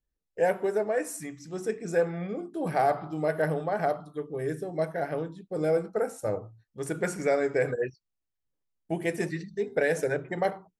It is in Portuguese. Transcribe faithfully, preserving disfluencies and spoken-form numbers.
É a coisa mais simples. Se você quiser muito rápido, o macarrão mais rápido que eu conheço é o macarrão de panela de pressão. Você pesquisar na internet, porque tem gente que tem pressa, né? Porque ma-